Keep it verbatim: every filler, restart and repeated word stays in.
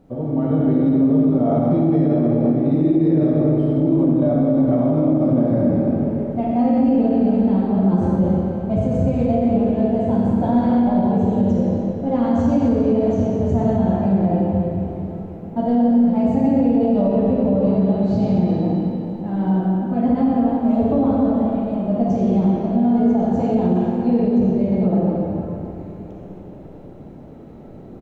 അപ്പം മഴ പെയ്യുന്നതും കാറ്റിൻ്റെയാണോ വെയിലിൻ്റെയാണോ ചൂടുമെല്ലാം കടന്നു മനസ്സിലാക്കാൻ രണ്ടായിരത്തി ഇരുപത്തി നവംബർ മാസത്തിൽ എസ് എസ് കെയുടെ തിരുവനന്തപുരത്തെ സംസ്ഥാന ഓഫീസിൽ വെച്ച് ഒരാശയ രൂപീകരണ ശില്പശാല നടക്കുകയുണ്ടായി. അത് ഹയർ സെക്കൻഡറിയിലെ ജോഗ്രഫി പോലെയുള്ള വിഷയങ്ങളിൽ പഠനം എളുപ്പമാക്കുന്നതിന് വേണ്ടി എന്തൊക്കെ ചെയ്യാം എന്നുള്ള ഒരു ചർച്ചയിലാണ് ഈ ഒരു ചിന്തയുടെ തുടക്കം.